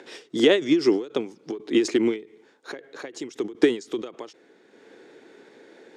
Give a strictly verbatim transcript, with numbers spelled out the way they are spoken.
Я вижу в этом, вот если мы хотим, чтобы теннис туда пошел,